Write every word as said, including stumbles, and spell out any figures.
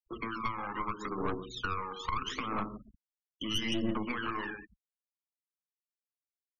нужно ремонтировать срочно и думаю,